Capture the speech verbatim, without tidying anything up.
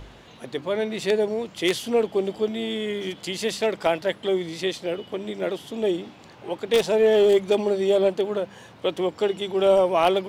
మద్యపాన నిషేధము చేస్తున్నాడు, కొన్ని కొన్ని తీసేసినాడు, కాంట్రాక్ట్లో తీసేసినాడు, కొన్ని నడుస్తున్నాయి. ఒకటేసారి ఎగ్జామ్లు తీయాలంటే కూడా ప్రతి ఒక్కరికి కూడా వాళ్ళకు